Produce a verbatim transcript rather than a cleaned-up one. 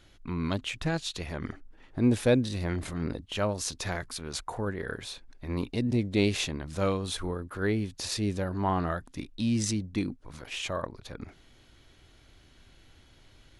much attached to him, and defended him from the jealous attacks of his courtiers and the indignation of those who were grieved to see their monarch the easy dupe of a charlatan.